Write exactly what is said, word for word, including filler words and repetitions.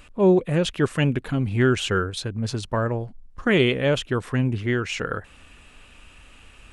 "Oh, ask your friend to come here, sir," said Missus Bartle. "Pray ask your friend here, sir."